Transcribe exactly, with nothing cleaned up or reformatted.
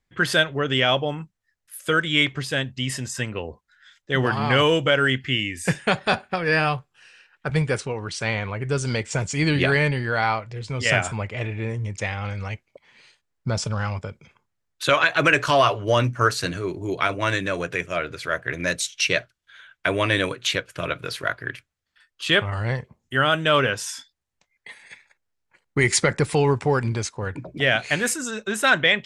percent worthy album, thirty-eight percent decent single. There were wow. no better E Ps. Yeah. I think that's what we're saying. Like, it doesn't make sense. Either yeah. you're in or you're out. There's no yeah. sense in like editing it down and like messing around with it. So I, I'm going to call out one person who who I want to know what they thought of this record, and that's Chip. I want to know what Chip thought of this record. Chip, all right, you're on notice. We expect a full report in Discord. Yeah, and this is this is on Bandcamp.